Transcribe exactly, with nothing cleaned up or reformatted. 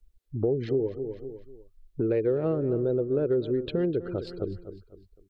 Bonjour. Later on, the men of letters returned to custom,